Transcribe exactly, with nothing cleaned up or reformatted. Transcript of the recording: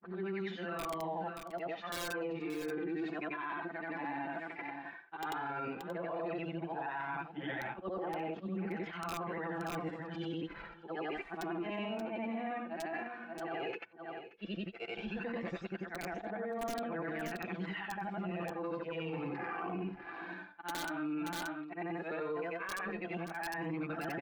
Um, um, and so, yeah, I'm going to be